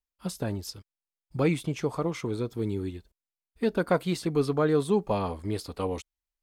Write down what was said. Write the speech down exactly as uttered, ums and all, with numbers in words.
Останется. Боюсь, ничего хорошего из этого не выйдет. Это как если бы заболел зуб, а вместо того,